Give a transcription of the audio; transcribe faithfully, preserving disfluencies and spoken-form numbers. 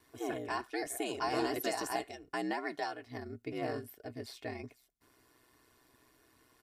A second. After, Same. I, honestly, just a second. I, I never doubted him because yeah. of his strength.